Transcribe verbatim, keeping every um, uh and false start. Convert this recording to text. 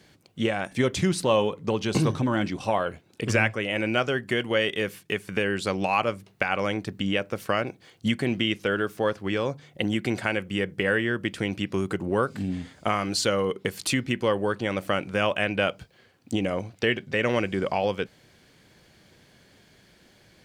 Yeah. If you go too slow, they'll just they'll come around you hard. Exactly. And another good way, if if there's a lot of battling to be at the front, you can be third or fourth wheel, and you can kind of be a barrier between people who could work. Mm. Um, so if two people are working on the front, they'll end up, you know, they they don't want to do all of it